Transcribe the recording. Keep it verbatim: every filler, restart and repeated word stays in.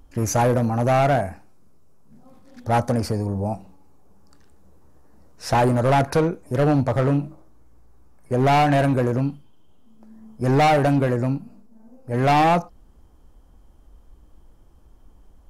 ஸ்ரீ சாயிடம் மனதார பிரார்த்தனை செய்து கொள்வோம். சாயின் அருளாற்றல் இரவும் பகலும் எல்லா நேரங்களிலும் எல்லா இடங்களிலும் எல்லா